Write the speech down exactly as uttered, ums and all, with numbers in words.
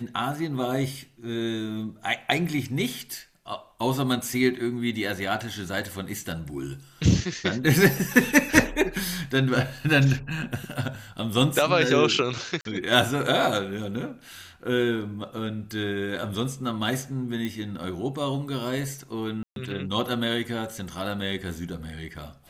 In Asien war ich äh, eigentlich nicht, außer man zählt irgendwie die asiatische Seite von Istanbul. Dann, dann, dann ansonsten. Da war ich auch schon. Also, ja, ja, ne? Ähm, und äh, ansonsten am meisten bin ich in Europa rumgereist und mhm. äh, Nordamerika, Zentralamerika, Südamerika.